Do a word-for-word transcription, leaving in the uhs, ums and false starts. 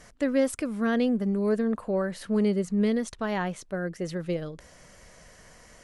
The risk of running the northern course when it is menaced by icebergs is revealed.